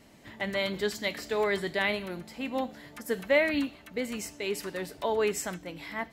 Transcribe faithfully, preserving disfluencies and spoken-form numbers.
And then just next door is a dining room table. It's a very busy space where there's always something happening.